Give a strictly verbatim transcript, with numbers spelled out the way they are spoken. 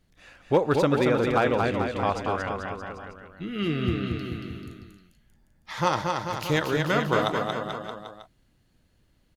What were what some were of the some other the titles you tossed around? around? Hmm. Ha ha! I can't remember.